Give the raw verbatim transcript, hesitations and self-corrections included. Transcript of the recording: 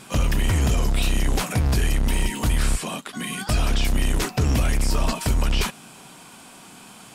Love me low key, wanna date me when you fuck me, touch me with the lights off in my chest.